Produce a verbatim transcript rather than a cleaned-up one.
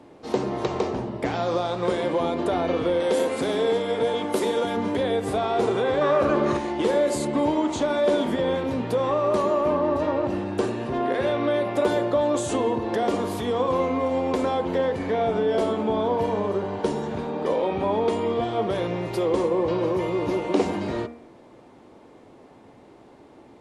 Cada nuevo atardecer el cielo empieza a arder y escucha el viento que me trae con su canción una queja de amor como un lamento.